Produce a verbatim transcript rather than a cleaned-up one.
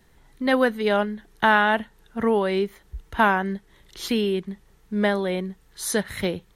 Newyddion ar roedd pan llun melyn sychu.